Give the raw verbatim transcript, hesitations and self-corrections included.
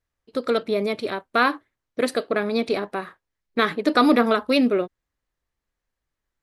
itu kelebihannya di apa, terus kekurangannya di apa. Nah, itu kamu udah ngelakuin belum?